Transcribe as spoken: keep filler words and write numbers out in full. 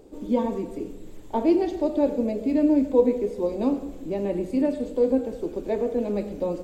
Јазици. А веднаш потоа аргументирано и повеќе својно ја анализира состојбата со употребата на македонски